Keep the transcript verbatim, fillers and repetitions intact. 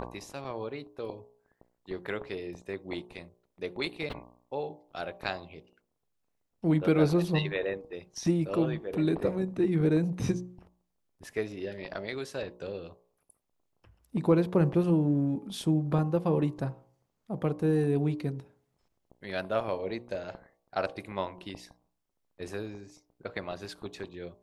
artista favorito, yo creo que es The Weeknd. The Weeknd o Arcángel. Uy, pero esos Totalmente son, diferente. sí, Todo diferente. completamente diferentes. Es que sí, a mí, a mí me gusta de todo. ¿Y cuál es, por ejemplo, su, su banda favorita? Aparte de The Weeknd. Mi banda favorita, Arctic Monkeys. Eso es lo que más escucho yo.